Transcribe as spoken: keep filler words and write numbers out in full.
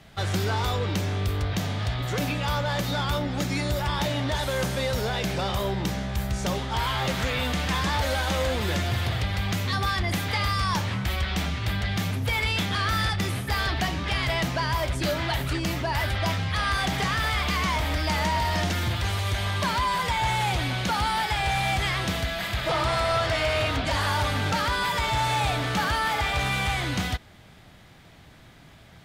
Alone, drinking all night long with you, I never feel like home, so I drink alone. I wanna stop sitting all the sun, forget about your empty words that all die and love. Falling, falling, falling down, falling, falling.